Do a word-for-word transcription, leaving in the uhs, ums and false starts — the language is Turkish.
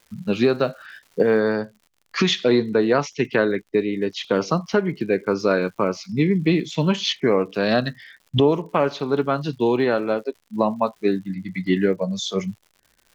ya da e, kış ayında yaz tekerlekleriyle çıkarsan tabii ki de kaza yaparsın gibi bir sonuç çıkıyor ortaya. Yani doğru parçaları bence doğru yerlerde kullanmakla ilgili gibi geliyor bana sorun.